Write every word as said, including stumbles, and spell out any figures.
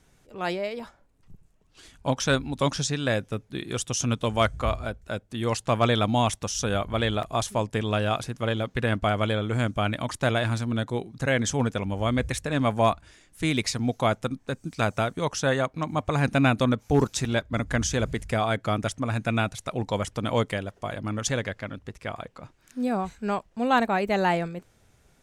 lajeja. Onko se, mutta onko se silleen, että jos tuossa nyt on vaikka, että, että juostaan välillä maastossa ja välillä asfaltilla ja sitten välillä pidempään ja välillä lyhyempään, niin onko teillä ihan semmoinen kuin treenisuunnitelma vai miettikö enemmän vaan fiiliksen mukaan, että, että nyt lähdetään juokseen ja no mäpä lähden tänään tuonne Purtsille, mä en ole käynyt siellä pitkään aikaan, tästä mä lähden tänään tästä ulko-ovesta tuonne oikealle päin ja mä en ole sielläkään käynyt pitkään aikaa. Joo, no mulla ainakaan itsellä ei ole mitään